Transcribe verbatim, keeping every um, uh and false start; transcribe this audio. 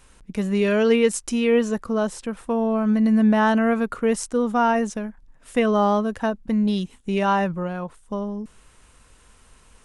because the earliest tears a cluster form, and in the manner of a crystal visor, fill all the cup beneath the eyebrow full.